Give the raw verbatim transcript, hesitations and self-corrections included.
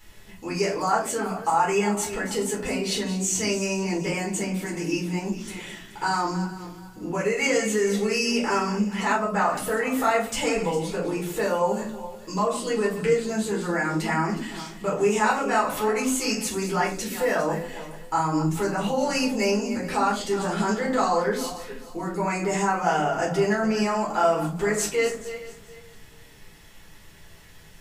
We get lots of audience participation, singing and dancing for the evening. Um, what it is, is we um, have about thirty-five tables that we fill, mostly with businesses around town, but we have about forty seats we'd like to fill. Um, for the whole evening, the cost is one hundred dollars. We're going to have a, a dinner meal of brisket,